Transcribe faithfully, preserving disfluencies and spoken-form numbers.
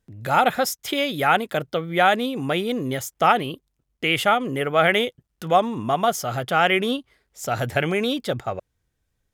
गार्हस्थ्ये यानि कर्तव्यानि मयि न्यस्तानि तेषां निर्वहणे त्वं मम सहचारिणी सहधर्मिणी च भव।